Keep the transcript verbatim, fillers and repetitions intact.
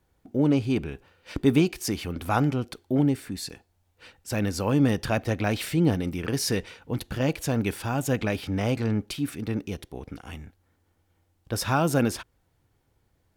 ohne Hebel, bewegt sich und wandelt ohne Füße. Seine Säume treibt er gleich Fingern in die Risse und prägt sein Gefaser gleich Nägeln tief in den Erdboden ein. Das Haar seines